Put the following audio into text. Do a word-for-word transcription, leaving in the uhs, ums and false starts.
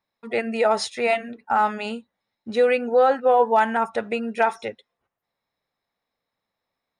in the Austrian army during World War One after being drafted.